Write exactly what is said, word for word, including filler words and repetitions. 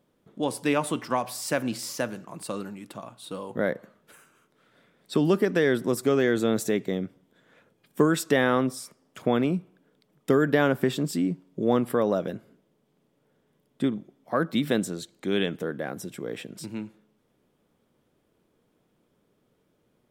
Well, they also dropped seventy-seven on Southern Utah. So right. So look at theirs. Let's go to the Arizona State game. First downs, twenty. Third down efficiency, one for eleven. Dude, our defense is good in third down situations. Mm-hmm.